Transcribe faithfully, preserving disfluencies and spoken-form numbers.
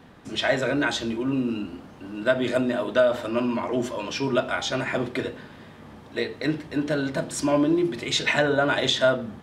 مش عايز اغني عشان يقولوا ان ده بيغني او ده فنان معروف او مشهور، لا عشان انا حابب كده. انت انت اللي انت بتسمعه مني بتعيش الحاله اللي انا عايشها